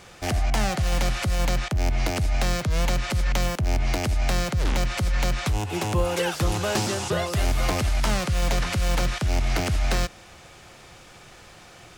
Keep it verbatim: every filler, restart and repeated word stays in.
Y por eso me siento